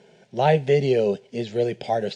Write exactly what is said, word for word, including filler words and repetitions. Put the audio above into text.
live video is really part of